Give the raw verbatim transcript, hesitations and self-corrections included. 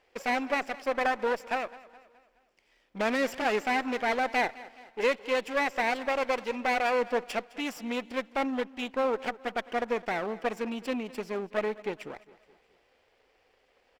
किसान का सबसे बड़ा दोस्त था। मैंने इसका हिसाब निकाला था, एक केचुआ साल भर अगर जिंदा रहे तो छत्तीस मीट्रिक टन मिट्टी को उठक पटक कर देता है, ऊपर से नीचे, नीचे से ऊपर, एक केचुआ।